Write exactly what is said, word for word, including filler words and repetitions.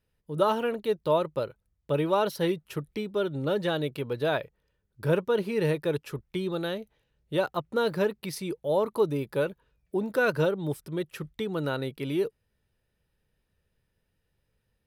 उदाहरण के तौर पर, परिवार सहित छुट्टी पर न जाने के बजाय घर पर ही रहकर छुट्टी मनाएँ या अपना घर किसी और को देकर उनका घर मुफ़्त में छुट्टी मनाने के लिए